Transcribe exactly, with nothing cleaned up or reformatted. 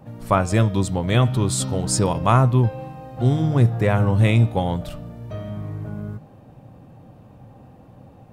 fazendo dos momentos com o seu amado um eterno reencontro.